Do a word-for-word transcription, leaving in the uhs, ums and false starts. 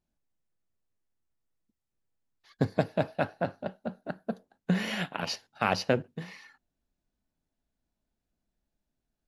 عشان عشان